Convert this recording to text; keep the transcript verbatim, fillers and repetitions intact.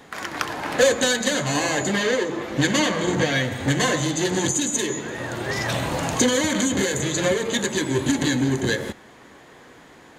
哎，大家好，今天我你妈不管，你妈已经有四岁，今天我六点岁，今天我给他给我六点五对。